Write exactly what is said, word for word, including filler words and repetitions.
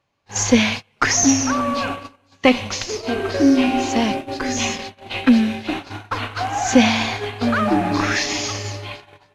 Sex, sex, sex, mm. sex.